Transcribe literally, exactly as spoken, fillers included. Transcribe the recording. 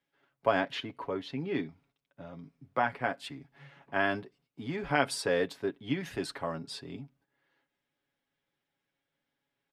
by actually quoting you, um, back at you. And you have said that youth is currency.